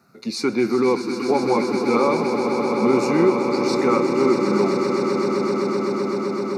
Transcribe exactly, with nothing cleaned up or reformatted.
qui se développe trois mois plus tard, mesure jusqu'à deux longs.